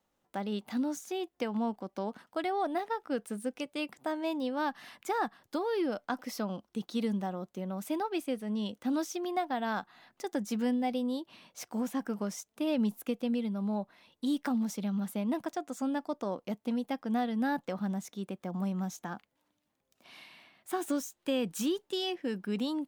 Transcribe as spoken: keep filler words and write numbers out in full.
たり楽しいって思うこと、これを長く続けていくためには、じゃあどういうアクションできるんだろうっていうのを背伸びせずに楽しみながら、ちょっと自分なりに試行錯誤して見つけてみるのもいいかもしれません。なんかちょっとそんなことをやってみたくなるなってお話聞いてて思いました。さあ、そして ジーティーエフ グリーン